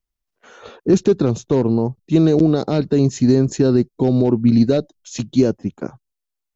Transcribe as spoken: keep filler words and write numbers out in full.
Este trastorno tiene una alta incidencia de comorbilidad psiquiátrica.